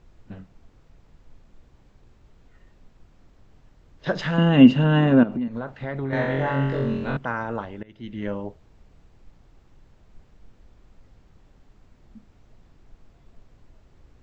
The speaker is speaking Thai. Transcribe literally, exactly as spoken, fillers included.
ใช่ใช่ใช่แบบอย่างรักแท้ดูแลไม่ยากถึงน้ำตาไหลเลยทีเดียว